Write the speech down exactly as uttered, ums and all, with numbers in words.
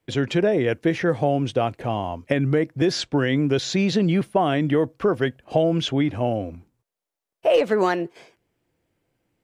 today at fisher homes dot com and make this spring the season you find your perfect home sweet home. Hey, everyone.